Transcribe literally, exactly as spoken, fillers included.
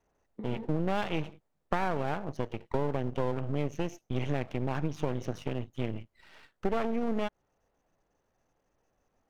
Eh, una es paga, o sea, te cobran todos los meses y es la que más visualizaciones tiene. Pero hay una